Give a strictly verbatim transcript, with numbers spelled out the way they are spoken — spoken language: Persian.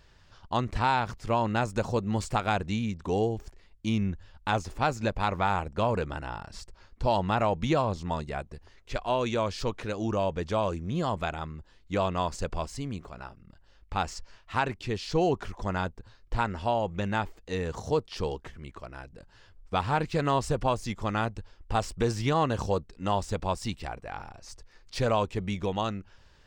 آن تخت را نزد خود مستقر دید، گفت این از فضل پروردگار من است تا مرا بیازماید که آیا شکر او را به جای می آورم یا ناسپاسی می کنم. پس هر که شکر کند تنها به نفع خود شکر می کند و هر که ناسپاسی کند پس به زیان خود ناسپاسی کرده است، چرا که بیگمان